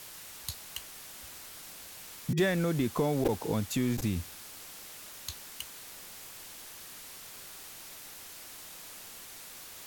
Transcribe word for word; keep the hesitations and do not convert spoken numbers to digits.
Jen no dey come work on Tuesday.